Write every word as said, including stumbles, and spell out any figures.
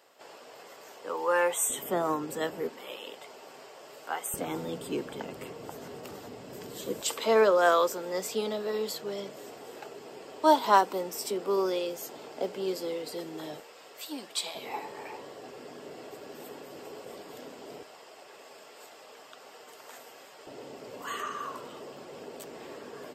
The worst films ever made by Stanley Kubrick, which parallels in this universe with what happens to bullies, abusers in the future.